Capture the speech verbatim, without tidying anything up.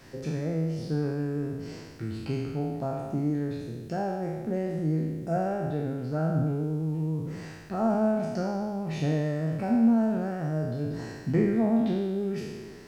Fiz que compartilha este tarde pleasure others amour. Partons, chers camarades, buvons tous